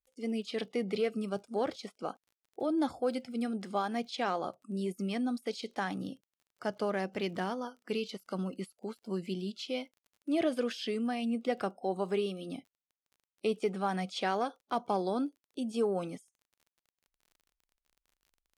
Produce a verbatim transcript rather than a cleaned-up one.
единственные черты древнего творчества, он находит в нем два начала в неизменном сочетании, которое придало греческому искусству величие, неразрушимое ни для какого времени. Эти два начала – Аполлон и Дионис.